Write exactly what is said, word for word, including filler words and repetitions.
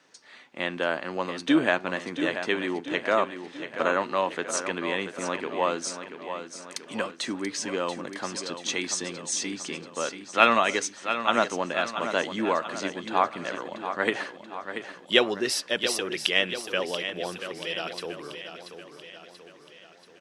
And uh, and when those do happen, I think the activity will pick up, but I don't know if it's going to be anything like it was, you know, two weeks ago when it comes to chasing and seeking. But, but I don't know. I guess I'm not the one to ask about that. You are, because you've been talking to everyone, right? Yeah. Well, this episode again felt like one from mid-October.